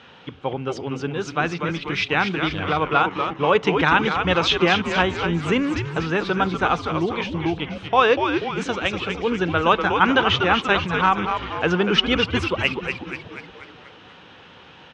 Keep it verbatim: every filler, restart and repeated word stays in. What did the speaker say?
gibt, warum das Unsinn ist, weil sich nämlich durch Sternbewegung, bla bla bla, Leute gar nicht mehr das Sternzeichen sind. Also selbst wenn man dieser astrologischen Logik folgt, ist das eigentlich schon Unsinn, weil Leute andere Sternzeichen haben. Also wenn du Stier bist, bist du eigentlich